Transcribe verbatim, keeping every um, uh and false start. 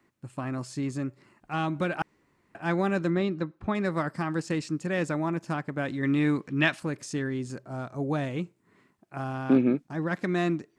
the final season. Um, but I, I wanted the main, the point of our conversation today is I want to talk about your new Netflix series, uh, Away. Uh, mm-hmm. I recommend